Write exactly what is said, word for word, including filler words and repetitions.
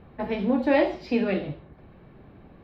Hacéis mucho es si duele.